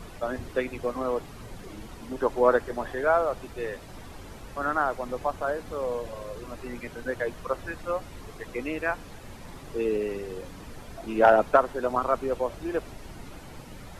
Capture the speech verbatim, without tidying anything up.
también un técnico nuevo y muchos jugadores que hemos llegado, así que, bueno, nada, cuando pasa eso, uno tiene que entender que hay un proceso que se genera eh, y adaptarse lo más rápido posible.